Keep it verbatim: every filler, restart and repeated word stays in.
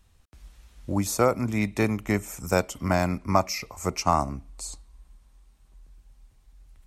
We certainly didn't give that man much of a chance.